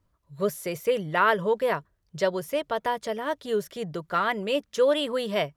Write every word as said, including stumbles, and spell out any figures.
गुस्से से लाल हो गया जब उसे पता चला कि उसकी दुकान में चोरी हुई है।